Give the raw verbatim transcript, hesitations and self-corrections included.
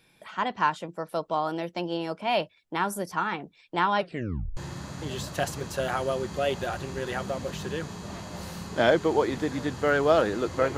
had a passion for football, and they're thinking, okay, now's the time. Now I can. It's just a testament to how well we played that I didn't really have that much to do. No, but what you did, you did very well. It looked very